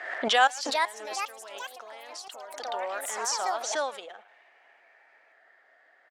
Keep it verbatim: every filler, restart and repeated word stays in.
Just then, Just Mister Wake glanced toward the door and saw Sylvia.